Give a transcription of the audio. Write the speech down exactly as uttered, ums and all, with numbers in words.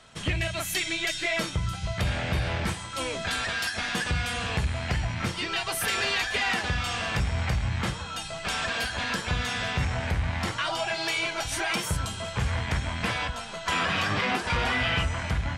You never see me again. Mm. You never see me again. I wouldn't leave a trace.